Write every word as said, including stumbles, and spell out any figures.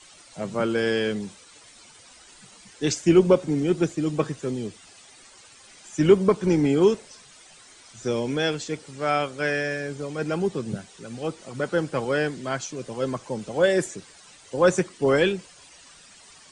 אבל יש סילוק בפנימיות וסילוק בחיצוניות. סילוק בפנימיות, זה אומר שכבר זה עומד למות עוד מעט. למרות, הרבה פעמים אתה רואה משהו, אתה רואה מקום, אתה רואה עסק. אתה רואה עסק פועל,